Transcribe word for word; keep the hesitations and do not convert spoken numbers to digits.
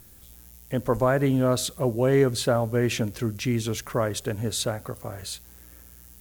and providing us a way of salvation through Jesus Christ and his sacrifice.